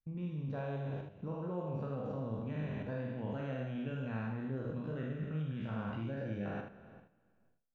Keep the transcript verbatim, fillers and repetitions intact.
นิ่งใจโล่งๆสงบสงบเงี้ยแต่ในหัวก็ยังมีเรื่องงานให้เลิกมันก็เลยไม่ไม่มีสมาธิสักทีอะ